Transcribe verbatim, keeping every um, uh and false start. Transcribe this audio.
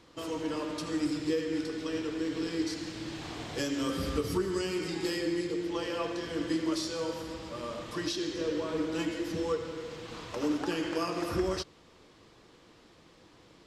For me, the opportunity he gave me to play in the big leagues, and uh, the free reign he gave me to play out there and be myself. Uh, appreciate that, Whitey. Thank you for it. I want to thank Bobby Force.